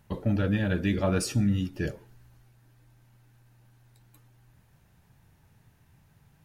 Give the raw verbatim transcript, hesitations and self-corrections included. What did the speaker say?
soit condamné à la dégradation militaire.